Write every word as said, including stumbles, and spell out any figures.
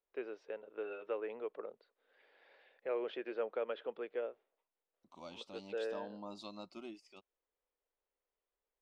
tens a cena de, da língua, pronto. Em alguns sítios é um bocado mais complicado. O que eu acho estranho é que está uma zona turística.